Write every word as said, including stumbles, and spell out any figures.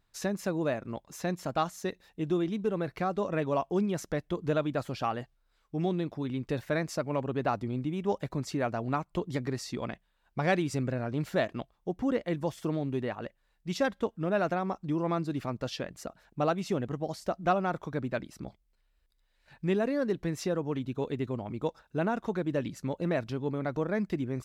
senza governo, senza tasse e dove il libero mercato regola ogni aspetto della vita sociale. Un mondo in cui l'interferenza con la proprietà di un individuo è considerata un atto di aggressione. Magari vi sembrerà l'inferno, oppure è il vostro mondo ideale. Di certo non è la trama di un romanzo di fantascienza, ma la visione proposta dall'anarcocapitalismo. Nell'arena del pensiero politico ed economico, l'anarcocapitalismo emerge come una corrente di pensiero